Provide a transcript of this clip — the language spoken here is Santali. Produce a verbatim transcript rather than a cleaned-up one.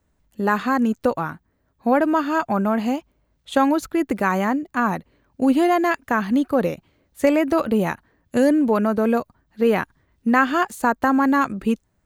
ᱞᱟᱦᱟ ᱱᱤᱛᱚᱜᱼᱟ ᱦᱚᱲ ᱢᱟᱦᱟ ᱚᱱᱚᱬᱦᱮ, ᱥᱚᱝᱥᱠᱨᱤᱛ ᱜᱟᱭᱟᱱ ᱟᱨ ᱩᱭᱦᱟᱹᱨ ᱟᱱᱟᱜ ᱠᱟᱹᱦᱱᱤ ᱠᱚᱨᱮ ᱥᱮᱞᱮᱫᱚᱜ ᱨᱮᱭᱟᱜ ᱟᱹᱱ ᱵᱚᱱᱚᱫᱚᱞᱚᱜ ᱨᱮᱭᱟᱜ ᱱᱟᱦᱟᱜ ᱥᱟᱛᱟᱢ ᱟᱱᱟᱜ ᱵᱷᱤᱛ